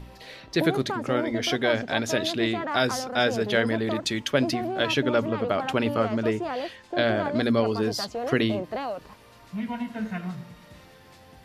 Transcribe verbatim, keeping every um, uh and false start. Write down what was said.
difficulty controlling your sugar, and essentially, as as uh, Jeremy alluded to, twenty uh, sugar level of about twenty-five milli, uh, millimoles is pretty